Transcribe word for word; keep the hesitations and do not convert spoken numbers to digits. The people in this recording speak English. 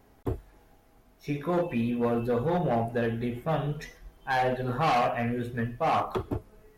Chicopee was the home of the defunct Idle Hour amusement park.